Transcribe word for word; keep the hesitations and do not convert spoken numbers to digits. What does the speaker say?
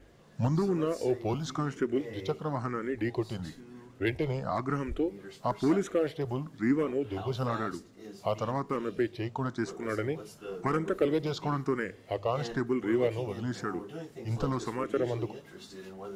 ముందు ఉన్న ఓ police constable ద్విచక్ర వాహనాన్ని ఢీకొట్టింది. వెంటనే ఆగ్రహంతో ఆ పోలీస్ కానిస్టేబుల్ రీవాను దుర్భుసలాడాడు. ఆ తర్వాత ఆమెపై చేయి కూడా చేసుకున్నాడని మరింత కలుగజేసుకోవడంతోనే ఆ కానిస్టేబుల్ రీవాను వదిలేశాడు. ఇంతలో సమాచారం అందుకు